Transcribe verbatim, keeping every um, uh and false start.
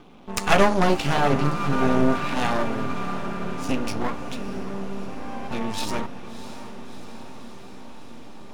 I don't like how I didn't know how things worked. It was just like,